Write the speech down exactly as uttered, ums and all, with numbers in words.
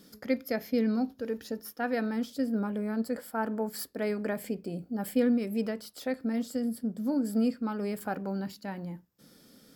Skrypcja filmu, który przedstawia mężczyzn malujących farbą w sprayu graffiti. Na filmie widać trzech mężczyzn, dwóch z nich maluje farbą na ścianie.